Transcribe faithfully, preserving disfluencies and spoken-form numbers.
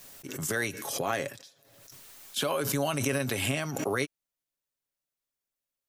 very quiet. So if you want to get into ham radio,